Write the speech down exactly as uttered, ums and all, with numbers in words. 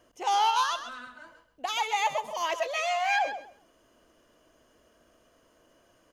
เชิญได้แล้วเขาขอฉันแล้ว